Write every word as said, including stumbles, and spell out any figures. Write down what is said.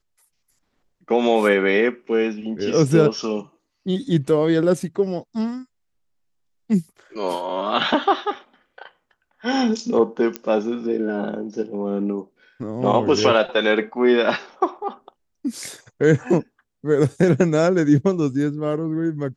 Como bebé, pues, bien Eh, O sea, chistoso. y, y todavía él así como, "Mm, mm". No. No te pases de lanza, hermano. No, No, pues viejo. para tener cuidado. Pero, pero de la nada le dimos los diez varos, güey. Me